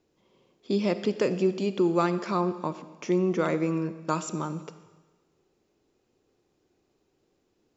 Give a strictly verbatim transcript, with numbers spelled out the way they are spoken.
He had pleaded guilty to one count of drink driving last month.